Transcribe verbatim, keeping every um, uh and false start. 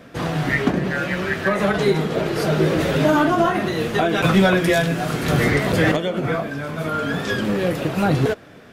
वाले भी कितना